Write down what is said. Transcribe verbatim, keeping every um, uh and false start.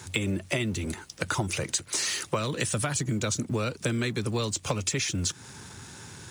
in ending the conflict. Well, if the Vatican doesn't work, then maybe the world's politicians